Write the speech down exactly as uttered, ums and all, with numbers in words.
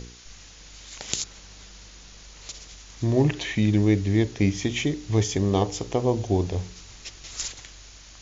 мультфильмы две тысячи восемнадцатого года